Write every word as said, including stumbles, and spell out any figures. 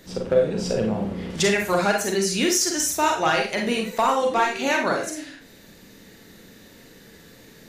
It's okay, just say mom. Jennifer Hudson is used to the spotlight and being followed by cameras.